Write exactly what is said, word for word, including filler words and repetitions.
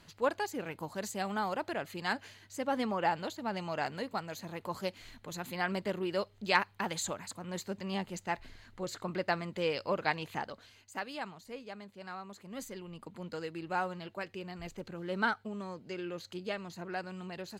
las puertas y recogerse a una hora, pero al final se va demorando, se va demorando y cuando se recoge, pues al final mete ruido ya a deshoras, cuando esto tenía que estar pues completamente organizado. Sabíamos, ¿eh? ya mencionábamos que no es el único punto de Bilbao en el cual tienen este problema, uno de los que ya hemos hablado en numerosas